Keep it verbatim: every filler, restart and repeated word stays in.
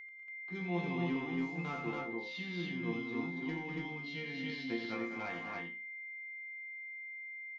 雲の様子など周囲の状況に注意してください。